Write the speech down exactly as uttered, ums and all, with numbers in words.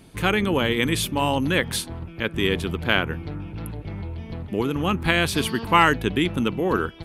cutting away any small nicks at the edge of the pattern. More than one pass is required to deepen the border,